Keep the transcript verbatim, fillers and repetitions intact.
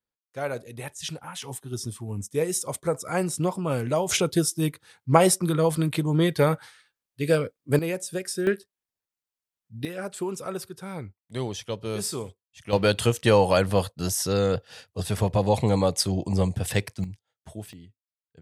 Geiler, der hat sich einen Arsch aufgerissen für uns. Der ist auf Platz eins, nochmal, Laufstatistik, meisten gelaufenen Kilometer. Digga, wenn er jetzt wechselt, der hat für uns alles getan. Jo, ich glaube, ist so. Ich glaube, er trifft ja auch einfach das, äh, was wir vor ein paar Wochen immer zu unserem perfekten Profi